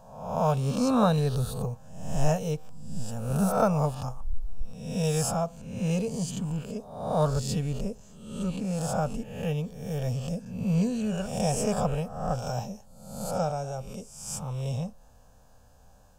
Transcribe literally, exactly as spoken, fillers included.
और यही मानिए दोस्तों, यह एक जबरदस्त अनुभव था। मेरे साथ मेरे इंस्टीट्यूट के और बच्चे भी थे जो कि मेरे साथ ही ट्रेनिंग ले रहे थे। न्यूज़ रीडर कैसे खबरें पढ़ता है उसका राज आपके सामने है।